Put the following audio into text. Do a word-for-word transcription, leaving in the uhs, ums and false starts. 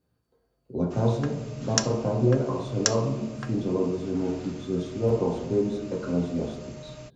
La casa va pertànyer al cenobi fins a la desamortització dels béns eclesiàstics.